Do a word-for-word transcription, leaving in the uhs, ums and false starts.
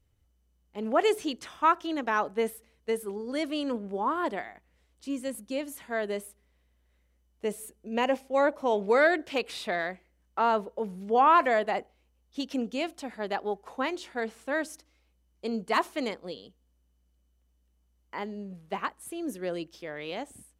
And what is he talking about, this, this living water? Jesus gives her this, this metaphorical word picture of, of water that he can give to her that will quench her thirst indefinitely. And that seems really curious.